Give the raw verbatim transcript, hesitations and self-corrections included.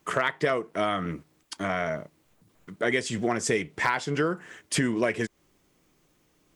cracked out, um, uh, I guess you want to say passenger to like his